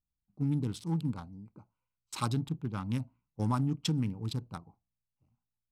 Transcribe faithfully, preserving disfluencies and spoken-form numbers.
국민들을 속인 거 아닙니까? 사전투표장에 오만 육천 명이 오셨다고.